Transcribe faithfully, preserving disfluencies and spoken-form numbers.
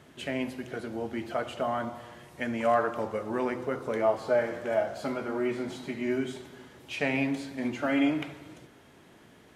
Chains because it will be touched on in the article, but really quickly I'll say that some of the reasons to use chains in training